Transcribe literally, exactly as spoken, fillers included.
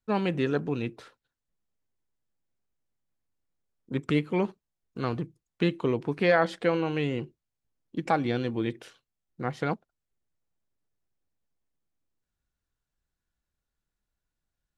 O nome dele é bonito. De Piccolo? Não, de Piccolo, porque acho que é um nome italiano e bonito. Não acha não?